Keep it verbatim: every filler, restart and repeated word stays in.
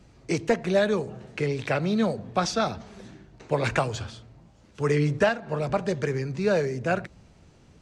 Está claro que el camino pasa por las causas, por evitar, por la parte preventiva de evitar